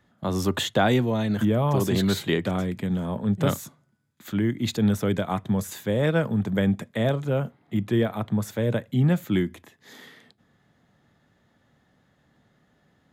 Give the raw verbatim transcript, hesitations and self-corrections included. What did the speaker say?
Also so Gesteine, die eigentlich ja, durch den Himmel fliegen. Ja, Gestein, genau. Und das ja. ist dann so in der Atmosphäre. Und wenn die Erde in die Atmosphäre reinfliegt,